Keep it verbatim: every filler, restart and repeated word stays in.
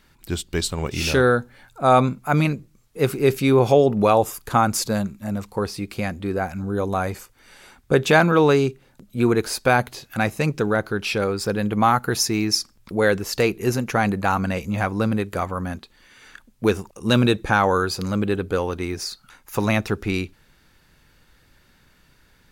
just based on what you know? Sure. Um, I mean, if if you hold wealth constant, and of course you can't do that in real life, but generally you would expect, and I think the record shows that in democracies where the state isn't trying to dominate and you have limited government with limited powers and limited abilities, philanthropy